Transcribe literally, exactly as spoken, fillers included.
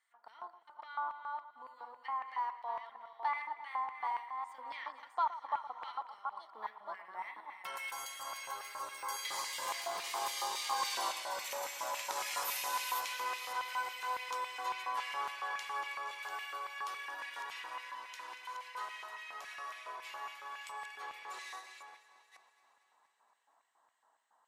có bò mưa ba ba bò ba ba ba sông nhà bò bò bò có cực nặng mà ra